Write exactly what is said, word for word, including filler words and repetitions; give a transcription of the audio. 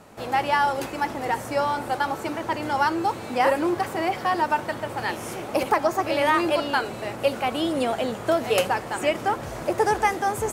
Maquinaria última generación, tratamos siempre de estar innovando, ¿ya? Pero nunca se deja la parte artesanal. Esta cosa que le da el, el cariño, el toque, ¿cierto? Esta torta entonces